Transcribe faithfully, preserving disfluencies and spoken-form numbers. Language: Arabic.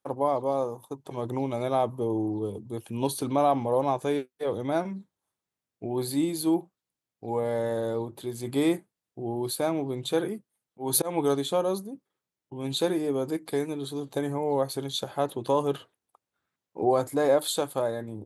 أربعة بقى خطة مجنونة نلعب و- ب- في النص الملعب مروان عطية وإمام وزيزو و... وتريزيجيه وسام وبن شرقي، وسام وجراديشار قصدي، وبن شرقي يبقى دكة، هنا الشوط التاني هو وحسين الشحات وطاهر، وهتلاقي قفشة فيعني